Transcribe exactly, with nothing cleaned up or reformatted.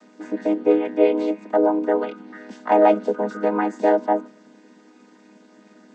different their, their needs along the way. I like to consider myself as